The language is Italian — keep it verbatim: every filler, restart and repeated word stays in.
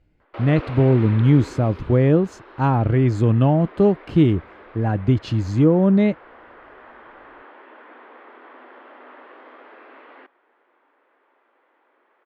Netball New South Wales ha reso noto che la decisione